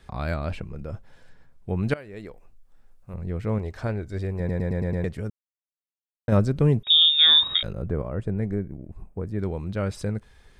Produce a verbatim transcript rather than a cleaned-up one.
啊呀什么的，我们这儿也有。嗯，有时候你看着这些年年年年年年，也觉得，哎呀，这东西了，对吧？而且那个，我记得我们这儿 Santa